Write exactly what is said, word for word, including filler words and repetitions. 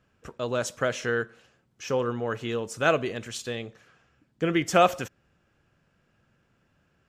a less pressure, shoulder more healed. So that'll be interesting. Going to be tough to